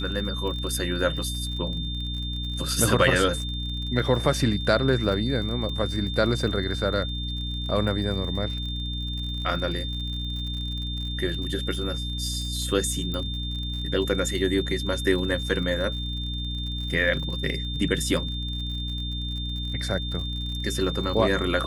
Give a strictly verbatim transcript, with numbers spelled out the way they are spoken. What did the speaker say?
Dale mejor, pues ayudarlos con, pues mejor, fac- mejor facilitarles la vida, ¿no? Facilitarles el regresar a, a una vida normal. Ándale. Que muchas personas suicidan, ¿no? La eutanasia yo digo que es más de una enfermedad que de algo de diversión. Exacto. Que se lo toma muy a relajo.